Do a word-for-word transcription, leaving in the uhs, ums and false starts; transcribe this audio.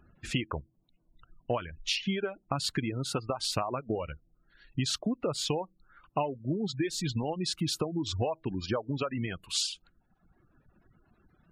ficam. Olha, tira as crianças da sala agora. Escuta só alguns desses nomes que estão nos rótulos de alguns alimentos.